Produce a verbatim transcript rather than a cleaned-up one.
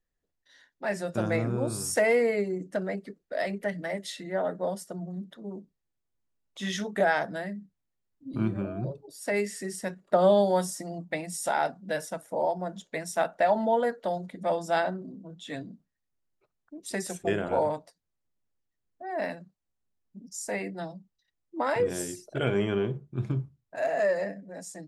Mas eu também não Ah, sei, também que a internet, ela gosta muito de julgar, né? E eu uhum. não sei se isso é tão assim pensado dessa forma, de pensar até o moletom que vai usar no dia. Não sei se eu Será? concordo. É, não sei não. É Mas estranho, né? é, assim,